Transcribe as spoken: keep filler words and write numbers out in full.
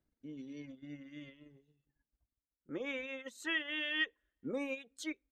一米是米几